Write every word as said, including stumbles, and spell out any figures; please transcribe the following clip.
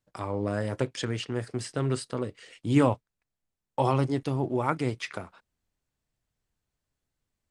Ale já tak přemýšlím, jak jsme se tam dostali. Jo, ohledně toho UAGčka.